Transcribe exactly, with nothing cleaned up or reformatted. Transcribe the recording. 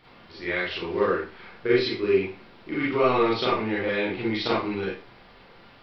is the actual word. Basically, you'll be dwelling on something in your head, and it can be something that